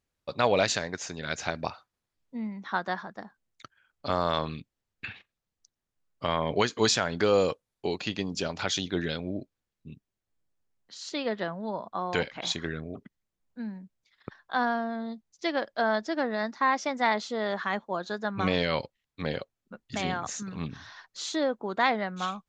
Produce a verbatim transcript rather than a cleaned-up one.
那我来想一个词，你来猜吧。嗯，好的好的。嗯呃，我我想一个，我可以跟你讲，他是一个人物。嗯，是一个人物对，，OK。是一个人物。嗯嗯、呃这个呃这个人他现在是还活着的吗？没有没有，已没有，经死。嗯，嗯，是古代人吗？